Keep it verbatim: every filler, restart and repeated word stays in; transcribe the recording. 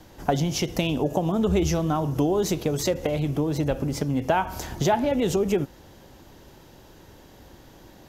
A gente tem o Comando Regional doze, que é o C P R doze da Polícia Militar, já realizou diversos